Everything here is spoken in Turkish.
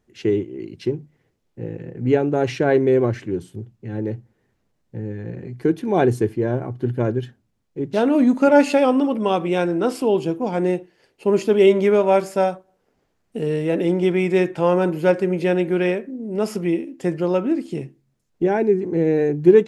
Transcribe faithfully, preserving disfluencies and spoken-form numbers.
şey için. E, bir anda aşağı inmeye başlıyorsun. Yani e, kötü maalesef ya Abdülkadir. Hiç Yani o yukarı aşağı anlamadım abi. Yani nasıl olacak o? Hani sonuçta bir engebe varsa e, yani engebeyi de tamamen düzeltemeyeceğine göre nasıl bir tedbir alabilir ki? yani e, direkt